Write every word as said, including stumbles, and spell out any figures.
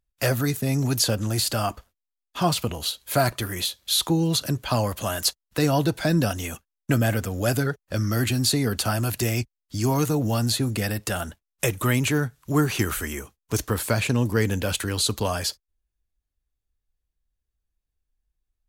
everything would suddenly stop. Hospitals, factories, schools, and power plants, they all depend on you. No matter the weather, emergency, or time of day, you're the ones who get it done. At Grainger, we're here for you with professional-grade industrial supplies.